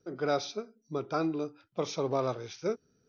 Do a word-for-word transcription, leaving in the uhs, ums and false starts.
grassa matant-la per salvar la resta?